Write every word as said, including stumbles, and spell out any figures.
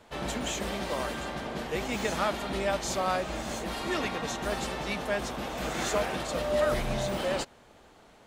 Two shooting guards. They can get hot from the outside. It's really going to stretch the defense and result in some very easy baskets.